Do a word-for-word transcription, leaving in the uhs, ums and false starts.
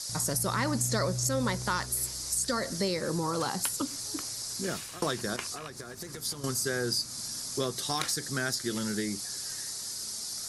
So I would start with some of my thoughts, start there more or less. Yeah, I like that. I like that. I think if someone says, well, toxic masculinity,